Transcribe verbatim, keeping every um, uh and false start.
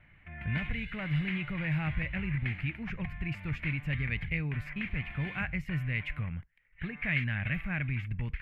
Napríklad hliníkové há pé Elitebooky už od tristoštyridsaťdeväť eur s í päť a es es déčkom. Klikaj na refurbished bodka